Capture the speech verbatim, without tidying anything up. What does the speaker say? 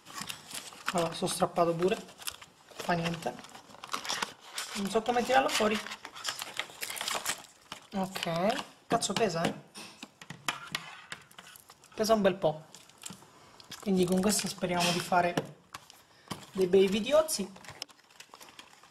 Allora, sono strappato pure, fa niente, non so come tirarlo fuori. Ok, cazzo pesa, eh? Pesa un bel po', quindi con questo speriamo di fare dei bei videozzi.